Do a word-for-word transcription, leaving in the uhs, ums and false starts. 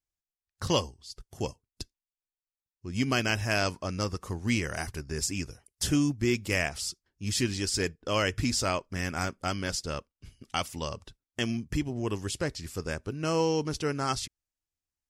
Closed quote. Well, you might not have another career after this either. Two big gaffes. You should have just said, all right, peace out, man. I, I messed up. I flubbed. And people would have respected you for that. But no, Mister Anas,